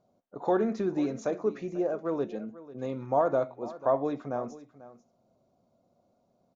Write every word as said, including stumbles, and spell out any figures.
According to the Encyclopedia of Religion, the name Marduk was probably pronounced